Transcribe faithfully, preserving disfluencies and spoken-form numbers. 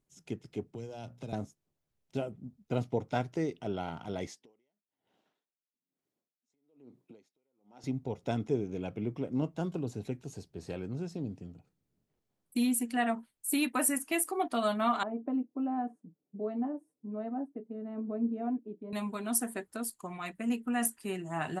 que, que pueda trans, tra, transportarte a la, a la historia, siendo la historia lo más importante de, de la película, no tanto los efectos especiales, no sé si me entiendes. Sí, sí, claro. Sí, pues es que es como todo, ¿no? Hay películas buenas, nuevas, que tienen buen guión y tienen buenos efectos, como hay películas que la, la